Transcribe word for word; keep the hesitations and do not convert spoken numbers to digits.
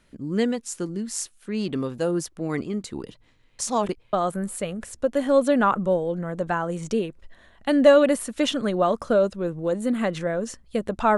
limits the loose freedom of those born into it. It falls and sinks, but the hills are not bold nor the valleys deep, and though it is sufficiently well clothed with woods and hedgerows, yet the poverty